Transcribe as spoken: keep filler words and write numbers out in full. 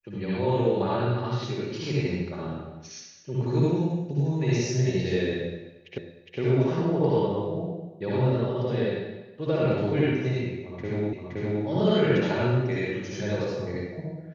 좀 영어로 많은 방식을 익히게 되니까 좀 그 부분에 있으면 이제 결국 한국어도 언어고 영어는 언어의 또 다른 독일 뿐이니까 결국 결국 언어를 잘하는 게 또 중요하다고 생각했고